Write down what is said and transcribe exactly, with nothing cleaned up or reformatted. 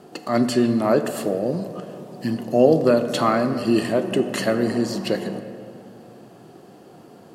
until nightfall, and all that time he had to carry his jacket.